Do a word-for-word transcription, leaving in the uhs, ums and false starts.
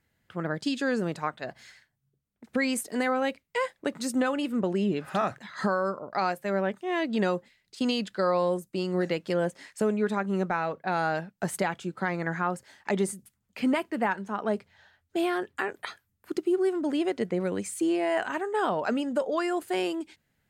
to one of our teachers and we talked to a priest and they were like, eh, like just no one even believed huh. her or us. They were like, yeah, you know, teenage girls being ridiculous. So when you were talking about uh, a statue crying in her house, I just connected that and thought like, man, I, do people even believe it? Did they really see it? I don't know. I mean, the oil thing,